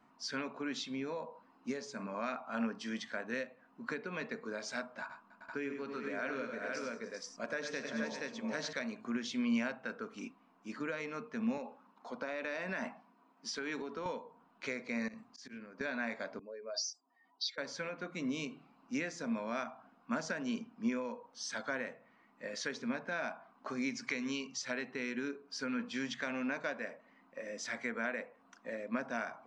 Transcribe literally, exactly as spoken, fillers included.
その苦しみをイエス様はあの十字架で受け止めてくださったということであるわけです。私たちも私たちも確かに苦しみにあった時、いくら祈っても答えられない、そういうことを経験するのではないかと思います。しかしその時にイエス様はまさに身を裂かれ、そしてまた釘付けにされているその十字架の中で叫ばれ、また